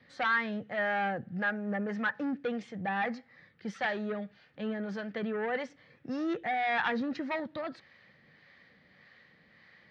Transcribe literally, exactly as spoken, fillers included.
saem uh, na, na mesma intensidade que saíam em anos anteriores, e uh, a gente voltou a